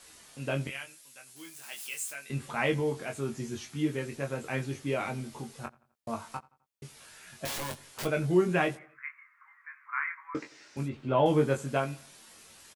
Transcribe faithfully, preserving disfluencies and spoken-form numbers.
Und dann werden, und dann holen sie halt gestern in Freiburg, also dieses Spiel, wer sich das als Einzelspieler angeguckt hat, aber dann holen sie halt in Freiburg und ich glaube, dass sie dann